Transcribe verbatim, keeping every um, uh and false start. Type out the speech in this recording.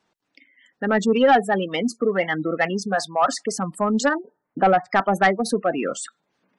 La majoria dels aliments provenen d'organismes morts que s'enfonsen de les capes d'aigua superiors.